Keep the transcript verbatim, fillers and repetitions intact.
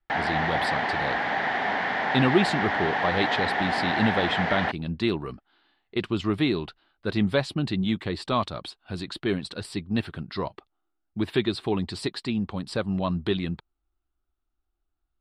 magazine website today. In a recent report by H S B C Innovation Banking and Dealroom, it was revealed that investment in U K startups has experienced a significant drop, with figures falling to sixteen point seven one billion pounds